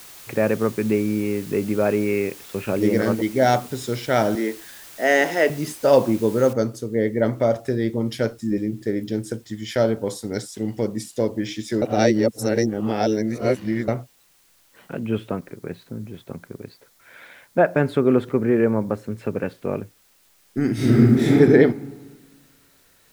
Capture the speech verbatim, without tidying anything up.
Creare proprio dei dei divari Dei sociali grandi gap sociali. È, è distopico, però penso che gran parte dei concetti dell'intelligenza artificiale possono essere un po' distopici se usati Dai, usare male. È giusto anche questo, è giusto anche questo. Beh, penso che lo scopriremo abbastanza presto, Ale. Vedremo.